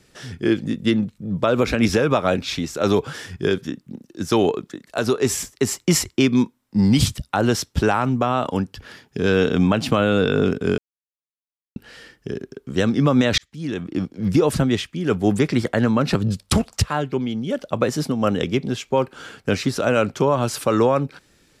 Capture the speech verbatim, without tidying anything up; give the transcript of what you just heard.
den Ball wahrscheinlich selber reinschießt. Also so, also es, es ist eben nicht alles planbar und äh, manchmal äh, wir haben immer mehr Spiele. Wie oft haben wir Spiele, wo wirklich eine Mannschaft total dominiert, aber es ist nun mal ein Ergebnissport. Dann schießt einer ein Tor, hast verloren.